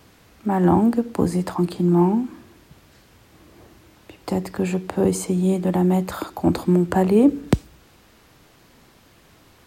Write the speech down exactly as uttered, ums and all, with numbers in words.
ma langue posée tranquillement. Puis peut-être que je peux essayer de la mettre contre mon palais.